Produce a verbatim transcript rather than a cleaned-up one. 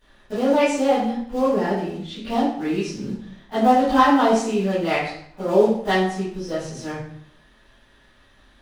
But as I said, poor Raddy, she can't reason, and by the time I see her next, her old fancy possesses her.